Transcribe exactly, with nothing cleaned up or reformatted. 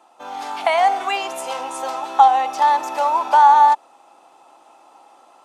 And we've seen some hard times go by.